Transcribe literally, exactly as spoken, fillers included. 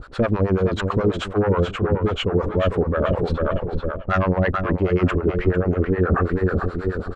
Suddenly those closed floors were brittle with rifle barrels. Mound-like brigades would appear in the rear.